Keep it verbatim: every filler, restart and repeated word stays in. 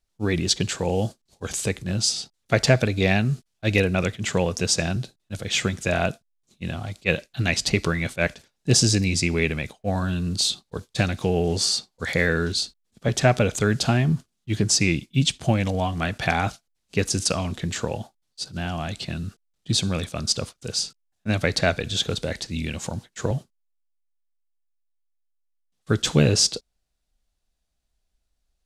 radius control or thickness. If I tap it again, I get another control at this end. And if I shrink that, you know, I get a nice tapering effect. This is an easy way to make horns or tentacles or hairs. If I tap it a third time, you can see each point along my path gets its own control. So now I can do some really fun stuff with this. And then if I tap it, it just goes back to the uniform control. For twist,